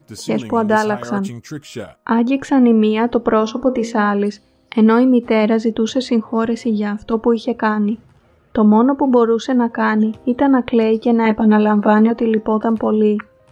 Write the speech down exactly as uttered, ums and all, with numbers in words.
αρχές που αντάλλαξαν. Άγγιξαν η μία το πρόσωπο της άλλης, ενώ η μητέρα ζητούσε συγχώρεση για αυτό που είχε κάνει. Το μόνο που μπορούσε να κάνει ήταν να κλαίει και να επαναλαμβάνει ότι λυπόταν πολύ.